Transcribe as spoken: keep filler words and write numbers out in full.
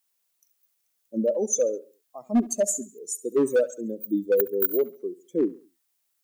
And they're also, I haven't tested this, but these are actually meant to be very, very waterproof too.